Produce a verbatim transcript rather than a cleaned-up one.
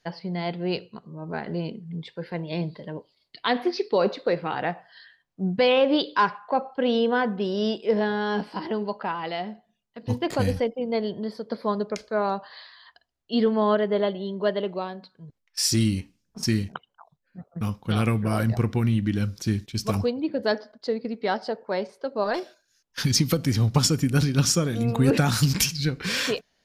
dà sui nervi, ma vabbè, lì non ci puoi fare niente. Anzi, ci puoi, ci puoi fare. Bevi acqua prima di eh, fare un vocale. E presente Ok. quando senti nel, nel sottofondo proprio il rumore della lingua, delle guance? Sì, sì. No, No, quella no, roba è proprio. improponibile. Sì, ci Ma sta. quindi cos'altro dicevi che ti piace a questo poi? Sì, infatti siamo passati da rilassare Mm, all'inquietanti. Cioè, sì,